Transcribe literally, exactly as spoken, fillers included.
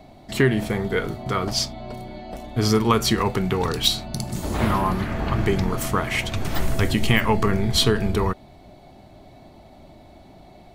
security thing that does is it lets you open doors. You know, I'm, I'm being refreshed. Like, you can't open certain doors